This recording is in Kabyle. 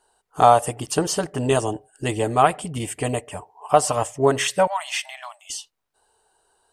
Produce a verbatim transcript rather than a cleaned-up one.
Ah tagi d tamsalt-nniḍen, d agama i k-id-yefkan akka, ɣas ɣef wannect-a ur yecni Lunis.